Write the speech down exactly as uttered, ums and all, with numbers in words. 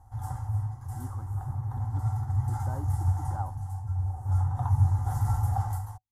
Híjole, está ahí complicado.